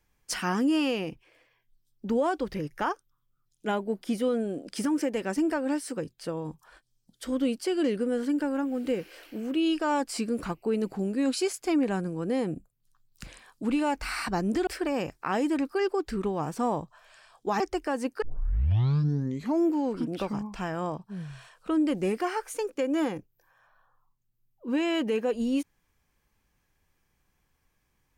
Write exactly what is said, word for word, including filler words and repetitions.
장에 놓아도 될까? 라고 기존 기성세대가 생각을 할 수가 있죠. 저도 이 책을 읽으면서 생각을 한 건데 우리가 지금 갖고 있는 공교육 시스템이라는 거는 우리가 다 만들어 틀에 아이들을 끌고 들어와서 왈 때까지 끌 형국인 그렇죠. 것 같아요. 음. 그런데 내가 학생 때는 왜 내가 이